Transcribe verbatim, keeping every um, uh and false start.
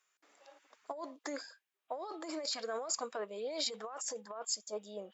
Отдых. Отдых на Черноморском побережье двадцать двадцать один.